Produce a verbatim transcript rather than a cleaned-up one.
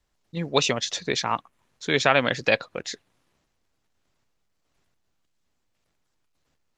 因为我喜欢吃脆脆鲨，脆脆鲨里面是带可可脂。